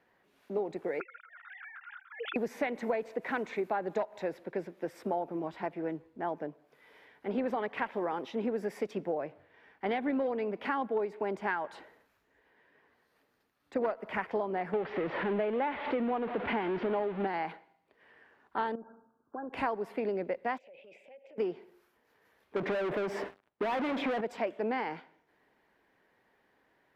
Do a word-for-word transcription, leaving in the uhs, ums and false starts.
law degree. He was sent away to the country by the doctors because of the smog and what have you in Melbourne. And he was on a cattle ranch, and he was a city boy. And every morning the cowboys went out to work the cattle on their horses, and they left in one of the pens an old mare. And when Cal was feeling a bit better, he said to the, the drovers, "Why don't you ever take the mare?"